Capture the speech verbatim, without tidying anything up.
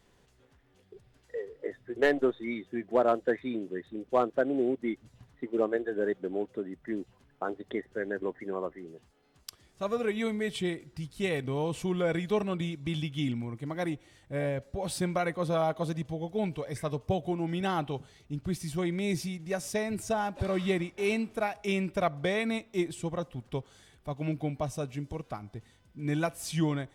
eh, esprimendosi sui quarantacinque cinquanta minuti sicuramente darebbe molto di più, anziché spremerlo fino alla fine. Salvatore, io invece ti chiedo sul ritorno di Billy Gilmour, che magari eh, può sembrare cosa, cosa di poco conto, è stato poco nominato in questi suoi mesi di assenza, però ieri entra, entra bene e soprattutto fa comunque un passaggio importante nell'azione